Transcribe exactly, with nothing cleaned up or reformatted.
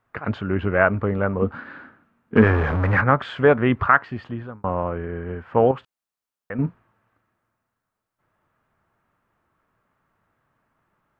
grænseløse verden på en eller anden måde. Øh, men jeg har nok svært ved i praksis ligesom at øh, forestille.